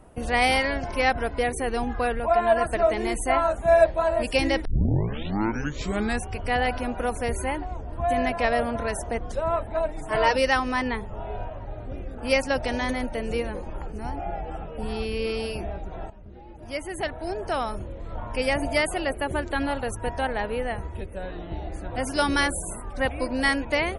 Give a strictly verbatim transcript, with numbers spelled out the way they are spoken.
Israel quiere apropiarse de un pueblo que no le pertenece y que independientemente de religiones que cada quien profese, tiene que haber un respeto a la vida humana, y es lo que no han entendido, ¿no? Y, y ese es el punto, que ya, ya se le está faltando el respeto a la vida. Es lo más repugnante